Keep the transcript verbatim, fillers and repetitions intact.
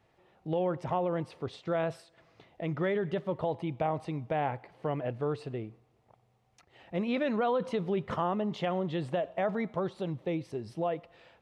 lower tolerance for stress, and greater difficulty bouncing back from adversity. And even relatively common challenges that every person faces, like